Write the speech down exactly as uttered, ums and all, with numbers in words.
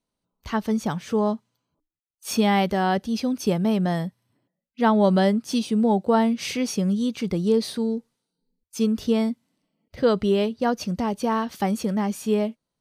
他分享说，亲爱的弟兄姐妹们，让我们继续默观施行医治的耶稣。今天特别邀请大家反省那些